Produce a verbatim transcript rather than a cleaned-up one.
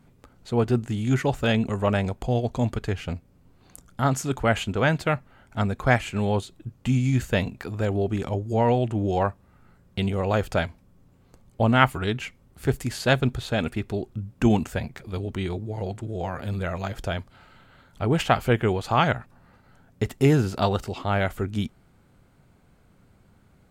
So I did the usual thing of running a poll competition. Answer the question to enter, and the question was, do you think there will be a world war in your lifetime? On average, fifty-seven percent of people don't think there will be a world war in their lifetime. I wish that figure was higher. It is a little higher for geeks.